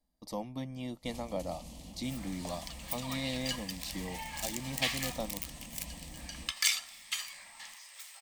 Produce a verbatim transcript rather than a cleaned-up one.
存分に受けながら人類は繁栄への道を歩み始めたのです。